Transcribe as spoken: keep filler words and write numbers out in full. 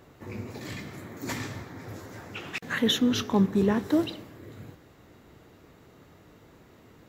Jesús con Pilatos.